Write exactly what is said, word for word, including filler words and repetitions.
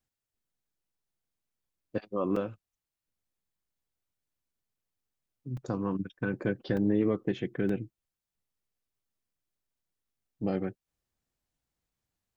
Eyvallah. Tamamdır kanka. Kendine iyi bak. Teşekkür ederim. Bay bay.